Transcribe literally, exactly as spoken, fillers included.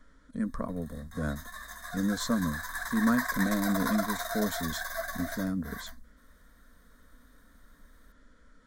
improbable that, in the summer, he might command the English forces in Flanders.